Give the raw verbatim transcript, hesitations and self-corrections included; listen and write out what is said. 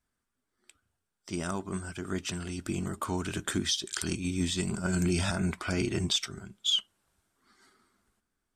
The album had originally been recorded acoustically using only hand-played instruments.